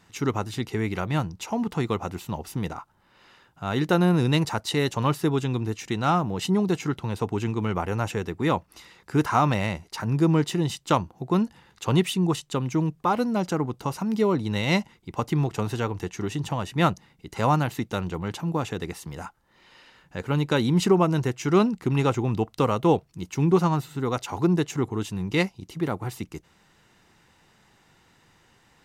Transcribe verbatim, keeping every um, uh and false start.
대출을 받으실 계획이라면 처음부터 이걸 받을 수는 없습니다. 아, 일단은 은행 자체의 전월세 보증금 대출이나 뭐 신용대출을 통해서 보증금을 마련하셔야 되고요. 그 다음에 잔금을 치른 시점 혹은 전입신고 시점 중 빠른 날짜로부터 삼 개월 이내에 이 버팀목 전세자금 대출을 신청하시면 대환할 수 있다는 점을 참고하셔야 되겠습니다. 그러니까 임시로 받는 대출은 금리가 조금 높더라도 중도상환 수수료가 적은 대출을 고르시는 게 이 팁이라고 할 수 있겠죠.